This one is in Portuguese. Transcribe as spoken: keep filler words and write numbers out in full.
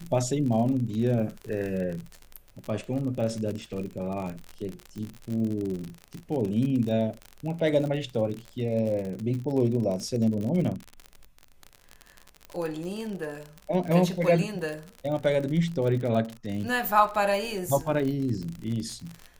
passei mal no dia, é, rapaz, como aquela cidade histórica lá, que é tipo, tipo Olinda, uma pegada mais histórica, que é bem colorido lá. Você lembra o nome, não? Olinda? É, uma- é É uma tipo pegada, Olinda? é uma pegada bem histórica lá que tem. Não é Valparaíso? Valparaíso, isso.